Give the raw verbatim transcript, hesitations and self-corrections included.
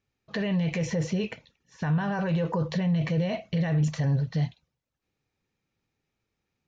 Trenek ez ezik, zama-garraioko trenek ere erabiltzen dute.